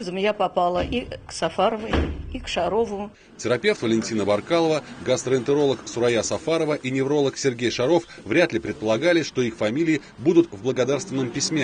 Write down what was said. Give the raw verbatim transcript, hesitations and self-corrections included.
Я попала и к Сафаровой, и к Шарову. Терапевт Валентина Баркалова, гастроэнтеролог Сурая Сафарова и невролог Сергей Шаров вряд ли предполагали, что их фамилии будут в благодарственном письме